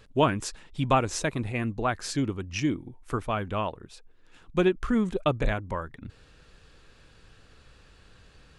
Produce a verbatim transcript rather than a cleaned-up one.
Once, he bought a second-hand black suit of a Jew for five dollars, but it proved a bad bargain.